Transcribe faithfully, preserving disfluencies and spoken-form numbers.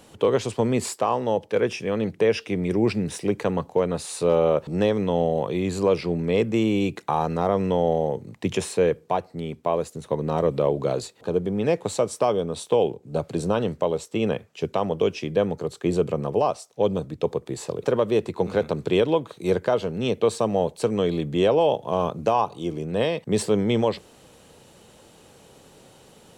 toga što smo mi stalno opterećeni onim teškim i ružnim slikama koje nas dnevno izlažu mediji, a naravno tiče se patnji palestinskog naroda u Gazi. Kada bi mi neko sad stavio na stol da priznanjem Palestine će tamo doći i demokratsko izabrana vlast, odmah bi to potpisali. Treba vidjeti konkretan prijedlog, jer kažem, nije to samo crno ili bijelo, da ili ne. Mislim, mi možemo